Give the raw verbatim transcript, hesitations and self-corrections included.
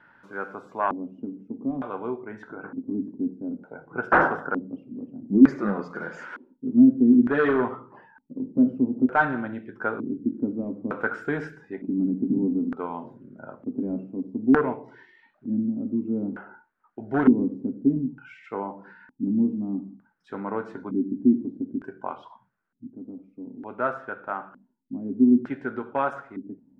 Святослав Шевчука, глави Української греко-католицької церкви. Христос воскрес, ваше бажання. Воістину воскрес. Знаєте, ідею першого питання мені підказав таксист, який мене підвозив до Патріаршого собору. Він дуже обурювався тим, що не можна в цьому році буде піти і посвятити Пасху. Він казав, що вода свята має долетіти до Пасхи.